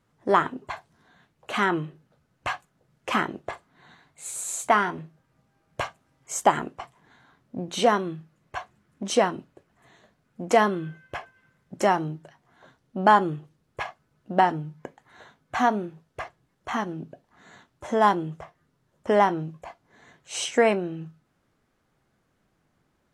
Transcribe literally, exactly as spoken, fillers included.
lamp, camp, camp, stamp, stamp, jump, jump, dump, dump, bump, bump, pump, pump, plump, plump, shrimp,